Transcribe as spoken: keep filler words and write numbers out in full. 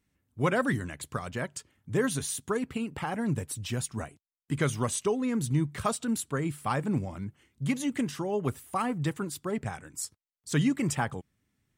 Whatever your next project, there's a spray paint pattern that's just right. Because Rust-Oleum's new Custom Spray five in one gives you control with five different spray patterns. So you can tackle